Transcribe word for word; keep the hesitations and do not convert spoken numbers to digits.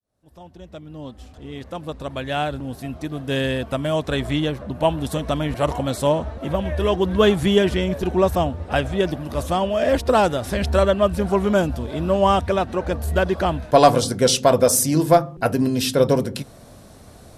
São trinta minutos e estamos a trabalhar no sentido de também outras vias. Do Palmo dos Sonhos também já começou e vamos ter logo duas vias em circulação. A via de comunicação é a estrada. Sem estrada não há desenvolvimento e não há aquela troca de cidade e campo. Palavras de Gaspar da Silva, administrador de